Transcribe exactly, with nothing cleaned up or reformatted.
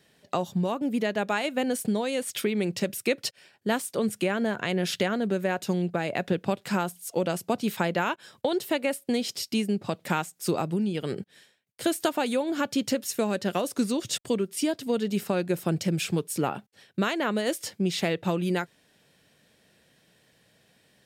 Auch morgen wieder dabei, wenn es neue Streaming-Tipps gibt. Lasst uns gerne eine Sternebewertung bei Apple Podcasts oder Spotify da und vergesst nicht, diesen Podcast zu abonnieren. Christopher Jung hat die Tipps für heute rausgesucht. Produziert wurde die Folge von Tim Schmutzler. Mein Name ist Michelle Paulina.